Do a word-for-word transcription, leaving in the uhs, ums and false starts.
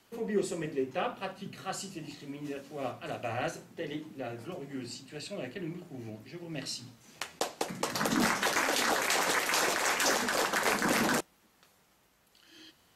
L'homophobie au sommet de l'État, pratique raciste et discriminatoire à la base, telle est la glorieuse situation dans laquelle nous nous trouvons. Je vous remercie.